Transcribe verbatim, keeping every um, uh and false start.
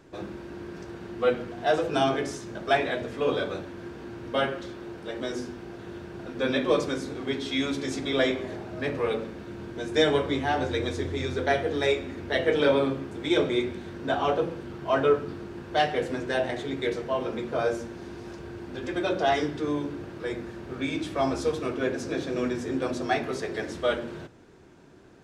But as of now, it's applied at the flow level. But like means the networks means which use T C P-like network, means there what we have is like means if we use the packet-like packet level V L B, the out of order packets means that actually creates a problem, because the typical time to like reach from a source node to a destination node is in terms of microseconds, but